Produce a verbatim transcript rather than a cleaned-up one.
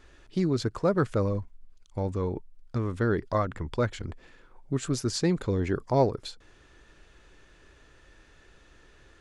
He was a clever fellow, although of a very odd complexion, which was the same color as your olives.